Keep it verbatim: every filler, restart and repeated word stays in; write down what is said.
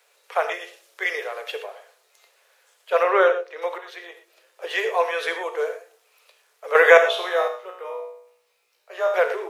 ဖန်တီးပေးနေတာလည်းဖြစ်ပါတယ်ကျွန်တော်တို့ရဲ့ဒီမိုကရေစီအရေးအောင်မြင်စေဖို့အတွက်အမေရိကန်အစိုးရလွှတ်တော်အရပ်ဘက်လူ့